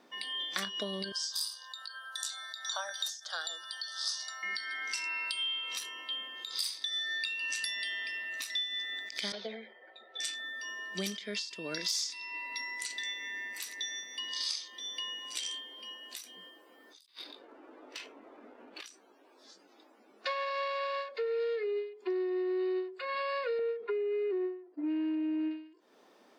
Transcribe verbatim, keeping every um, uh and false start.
Apples. Harvest time. Gather. Winter stores.